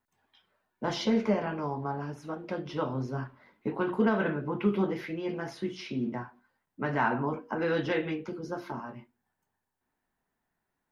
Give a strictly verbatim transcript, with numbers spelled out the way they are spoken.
La scelta era anomala, svantaggiosa, e qualcuno avrebbe potuto definirla suicida, ma Dalmor aveva già in mente cosa fare.